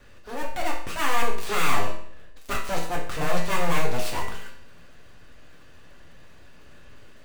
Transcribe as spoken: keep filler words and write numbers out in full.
Successful closed and made the